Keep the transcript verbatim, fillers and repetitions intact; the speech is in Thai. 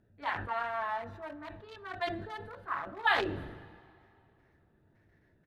อยากจะชวนแม็กกี้มาเป็นเพื่อนเจ้าสาวด้วย